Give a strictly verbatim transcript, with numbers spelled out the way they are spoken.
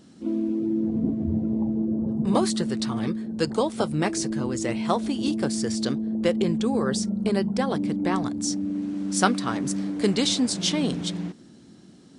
Most of the time, the Gulf of Mexico is a healthy ecosystem that endures in a delicate balance. Sometimes conditions change